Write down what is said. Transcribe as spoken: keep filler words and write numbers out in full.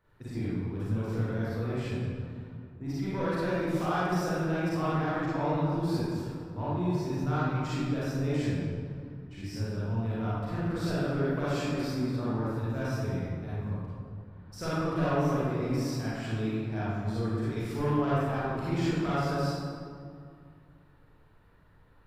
It's you, with no further explanation. These people are spending five to seven nights on average, all inclusive. Maldives is not a cheap destination. She said that only about ten percent of the requests she receives are worth investigating, end quote. Some hotels like the Ace actually have resorted to a full life application process